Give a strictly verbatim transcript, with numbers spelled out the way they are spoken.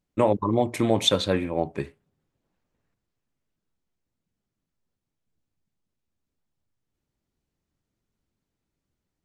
Normalement, tout le monde cherche à vivre en paix.